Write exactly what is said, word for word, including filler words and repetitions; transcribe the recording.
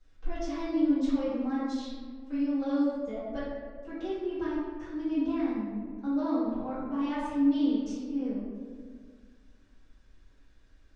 Pretend you enjoyed lunch, for you loathed it, but forgive me by coming again, alone, or by asking me to you.